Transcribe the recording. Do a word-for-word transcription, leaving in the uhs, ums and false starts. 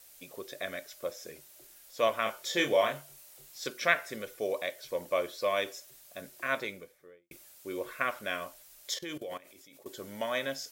equal to mx plus c. So I'll have two y, subtracting the four x from both sides and adding the three. We will have now two y is equal to minus